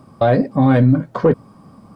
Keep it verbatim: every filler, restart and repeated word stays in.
I'm quit.